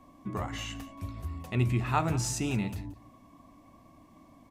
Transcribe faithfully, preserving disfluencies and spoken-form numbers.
brush. And if you haven't seen it,